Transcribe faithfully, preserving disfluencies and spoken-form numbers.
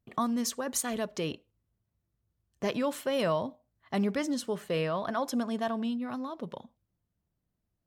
on this website update that you'll fail and your business will fail, and ultimately that'll mean you're unlovable.